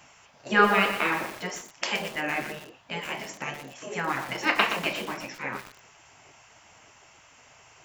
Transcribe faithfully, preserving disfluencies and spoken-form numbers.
year one I would just camp in the library, then I just study since year one. That's why I can get three point six five.